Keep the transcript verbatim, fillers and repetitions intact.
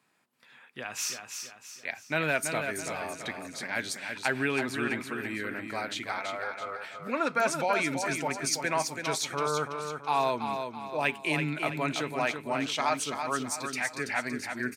Yes, yes, yes. Yeah, none of that stuff is uh, particularly interesting. I just, I really was rooting for you, and I'm glad she got her. One of the best volumes is like the spin-off of just her, um, like in a bunch of like one shots of her and this detective having this weird